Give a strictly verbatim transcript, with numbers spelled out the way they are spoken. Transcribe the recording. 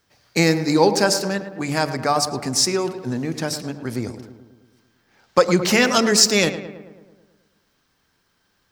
In the Old Testament, we have the gospel concealed, in the New Testament, revealed. But you can't understand